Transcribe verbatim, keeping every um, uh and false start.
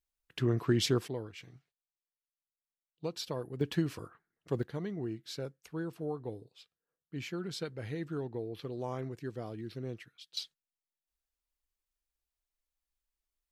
to increase your flourishing. Let's start with a twofer. For the coming week, set three or four goals. Be sure to set behavioral goals that align with your values and interests.